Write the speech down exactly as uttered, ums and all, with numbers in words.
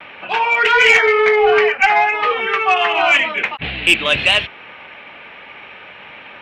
Are you out of your mind? He'd like that.